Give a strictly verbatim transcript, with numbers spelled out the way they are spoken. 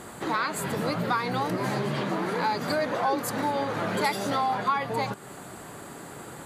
Past with vinyl, uh, good old school techno, hard techno.